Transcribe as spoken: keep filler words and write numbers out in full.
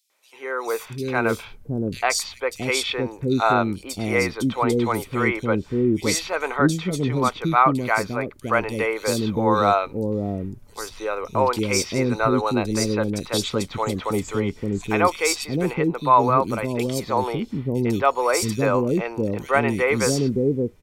here with here kind, with of kind of expectation, expectation um, E T As of twenty twenty-three, but we just haven't heard too, too much about guys like Brennan Davis or, um, or um, where's the other one? Owen Casey is another one that they said potentially twenty twenty-three. I know Casey's been hitting the ball well, but I think he's only in double A still, and, and Brennan Davis